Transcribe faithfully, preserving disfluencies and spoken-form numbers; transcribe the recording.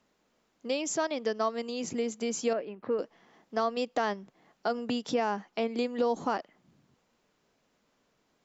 names found in the nominees' list this year include Naomi Tan Ng Bee Kia and Lim Loh Huat